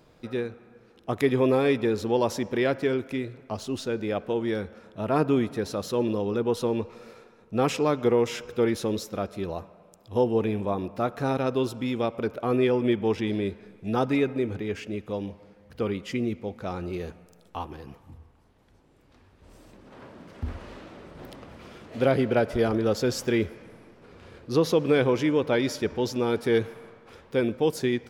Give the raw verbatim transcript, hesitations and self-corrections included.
Ide a keď ho nájde, zvolá si priateľky a susedy a povie: radujte sa so mnou, lebo som našla groš, ktorý som stratila. Hovorím vám, taká radosť býva pred anjelmi Božími nad jedným hriešnikom, ktorý činí pokánie. Amen. Drahí bratia a milé sestry, z osobného života iste poznáte ten pocit,